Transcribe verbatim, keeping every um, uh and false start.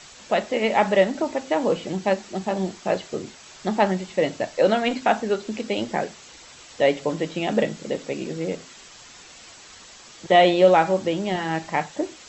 Pode ser a branca ou pode ser a roxa. Não faz, não faz, não faz, tipo, não faz muita diferença. Eu normalmente faço risoto com o que tem em casa. Daí, tipo, ontem eu tinha a branca, daí eu peguei e usei. Daí eu lavo bem a casca